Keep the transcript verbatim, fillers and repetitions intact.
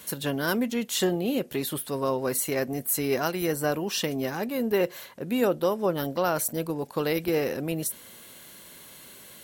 Srđan Amidžić nije prisustvovao ovoj sjednici, ali je za rušenje agende bio dovoljan glas njegovog kolege ministra